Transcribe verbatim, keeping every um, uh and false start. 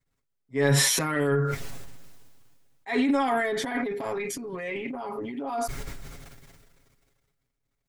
Yes, sir. Hey, you know I ran track in Poly too, man. You know, you know I